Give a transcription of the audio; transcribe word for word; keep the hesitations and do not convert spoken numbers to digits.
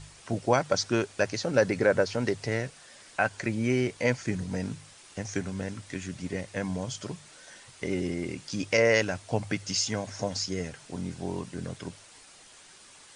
Pourquoi? Parce que la question de la dégradation des terres a créé un phénomène, un phénomène que je dirais un monstre, et qui est la compétition foncière au niveau de notre